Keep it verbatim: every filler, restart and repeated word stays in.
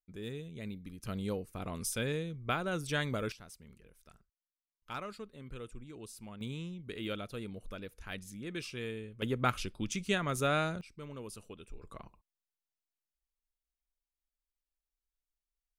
یعنی بریتانیا و فرانسه بعد از جنگ براش تصمیم گرفتن. قرار شد امپراتوری عثمانی به ایالت‌های مختلف تجزیه بشه و یه بخش کوچیکی هم ازش بمونه واسه خود ترکا.